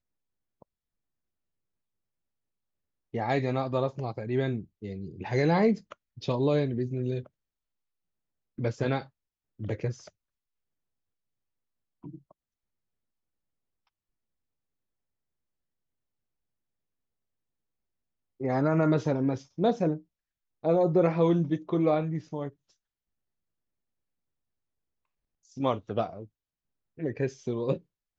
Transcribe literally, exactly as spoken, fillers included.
يعني عادي انا اقدر اصنع تقريبا يعني الحاجه اللي انا عايزها ان شاء الله يعني باذن الله. بس انا بكسل. يعني انا مثلا مثلا مثلا انا اقدر احول البيت كله عندي سمارت. سمارت بقى. بكسل والله.